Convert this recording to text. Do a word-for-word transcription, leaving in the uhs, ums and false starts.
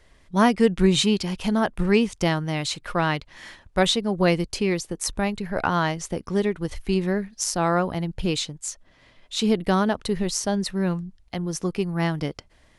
"My good Brigitte, I cannot breathe down there," she cried, brushing away the tears that sprang to her eyes that glittered with fever, sorrow, and impatience. She had gone up to her son's room and was looking round it.